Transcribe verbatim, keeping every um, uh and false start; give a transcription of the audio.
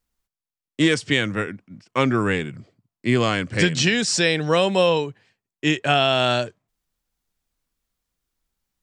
E S P N very underrated. Eli and Peyton. The Juice saying Romo, it, uh,